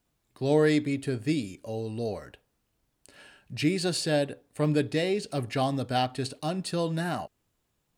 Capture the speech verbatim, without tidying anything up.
Glory be to thee, O Lord. Jesus said, from the days of John the Baptist until now,